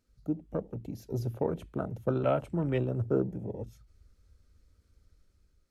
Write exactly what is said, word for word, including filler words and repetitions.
Good properties as a forage plant for large mammalian herbivores.